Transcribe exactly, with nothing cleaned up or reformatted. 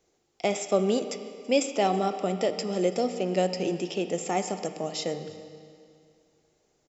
As for meat, Miss Thelma pointed to her little finger to indicate the size of the portion.